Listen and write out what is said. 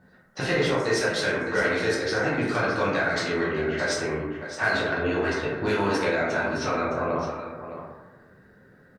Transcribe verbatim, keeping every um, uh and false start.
To finish off this episode with growing your business, I think we've kind of gone down actually a really interesting tangent, and we always get, we always go down to have this on our